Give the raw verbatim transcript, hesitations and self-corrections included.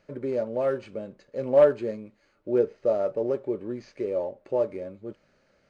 to be enlargement, enlarging with uh, the Liquid Rescale plugin, which